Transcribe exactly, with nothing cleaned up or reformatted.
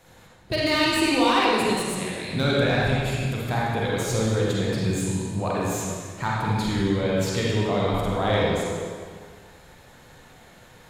But now you see why it was necessary. No, but I think the fact that it was so regimented is what has happened to uh, the schedule going off the rails.